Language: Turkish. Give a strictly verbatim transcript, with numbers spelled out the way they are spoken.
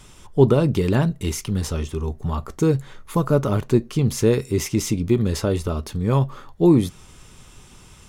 O da gelen eski mesajları okumaktı. Fakat artık kimse eskisi gibi mesaj dağıtmıyor. O yüzden